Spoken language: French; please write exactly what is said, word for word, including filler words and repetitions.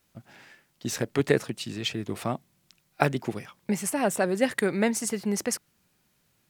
qui serait peut-être utilisée chez les dauphins, à découvrir. Mais c'est ça, ça veut dire que même si c'est une espèce